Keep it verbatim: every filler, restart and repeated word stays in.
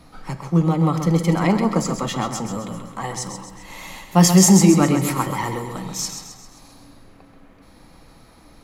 Herr Kuhlmann machte nicht den Eindruck, als ob er scherzen würde. Also, was wissen Sie über den Fall, Herr Lorenz?